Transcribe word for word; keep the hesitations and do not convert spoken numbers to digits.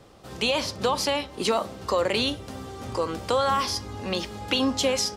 diez, doce y yo corrí con todas mis pinches